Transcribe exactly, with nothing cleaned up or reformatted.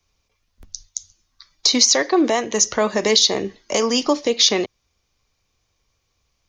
To circumvent this prohibition, a legal fiction